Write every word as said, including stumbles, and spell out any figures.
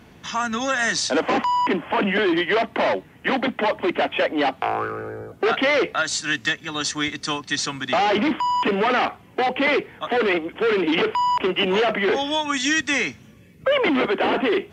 I know it is. And if I f***ing fun you who you're, Paul, you'll be plucked like a chicken, you okay? That, that's a ridiculous way to talk to somebody. Aye, you f***ing winner. Okay, uh, phoning, phoning here, you f***ing giving me abuse. Well, what would you do? What do you mean, what would I do?